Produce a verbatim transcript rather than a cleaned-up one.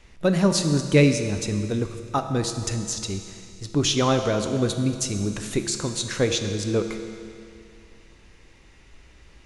Van Helsing was gazing at him with a look of utmost intensity, his bushy eyebrows almost meeting with the fixed concentration of his look.